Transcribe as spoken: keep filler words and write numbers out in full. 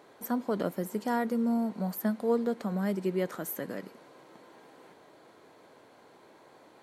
هم خداحافظی کردیم و محسن قول داد تا ماه دیگه بیاد خواستگاری.